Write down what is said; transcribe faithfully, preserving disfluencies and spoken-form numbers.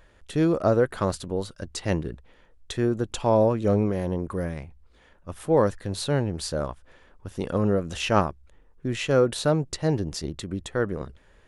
Two other constables attended to the tall young man in gray. A fourth concerned himself with the owner of the shop, who showed some tendency to be turbulent.